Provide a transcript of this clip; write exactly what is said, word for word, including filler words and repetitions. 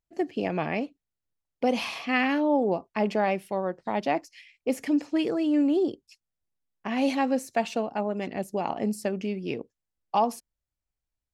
the P M I, but how I drive forward projects is completely unique. I have a special element as well, and so do you. Also,